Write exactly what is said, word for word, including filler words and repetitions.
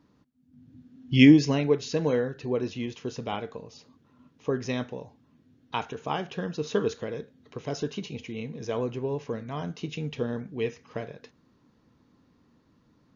Use language similar to what is used for sabbaticals. For example, after five terms of service credit, a professor teaching stream is eligible for a non-teaching term with credit.